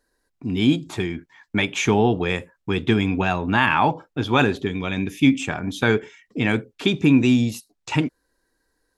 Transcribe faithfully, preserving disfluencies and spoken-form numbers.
need to make sure we're we're doing well now as well as doing well in the future. And so, you know, keeping these tensions